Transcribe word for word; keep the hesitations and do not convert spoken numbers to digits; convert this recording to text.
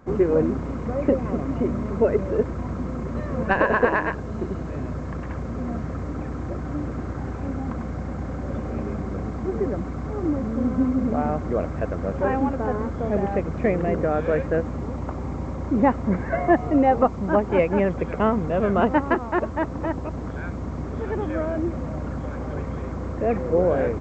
Doing deep voices. Wow. You want to pet them, don't you? I want to pet them so bad. I wish I could train my dog like this. Yeah. Never. Lucky I can get him to come. Never mind. Look at him run. Good boy.